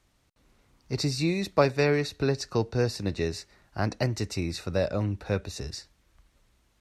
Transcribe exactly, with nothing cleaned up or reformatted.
It is used by various political personages and entities for their own purposes.